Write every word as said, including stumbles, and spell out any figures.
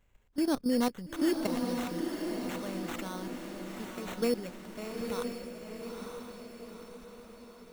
You don't mean I can keep that machine, exclaimed Stalin, his face radiant with thought.